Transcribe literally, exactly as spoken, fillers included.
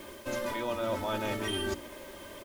We all know what my name is.